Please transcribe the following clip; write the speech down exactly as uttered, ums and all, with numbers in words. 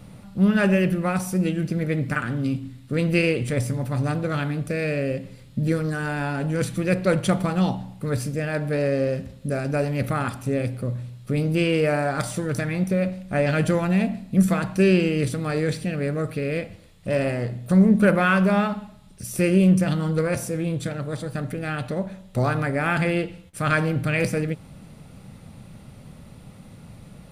una delle più basse degli ultimi vent'anni, quindi cioè, stiamo parlando veramente di, una, di uno scudetto al ciapanò, come si direbbe da, dalle mie parti, ecco. Quindi eh, assolutamente hai ragione, infatti insomma io scrivevo che eh, comunque vada, se l'Inter non dovesse vincere questo campionato, poi magari farà l'impresa di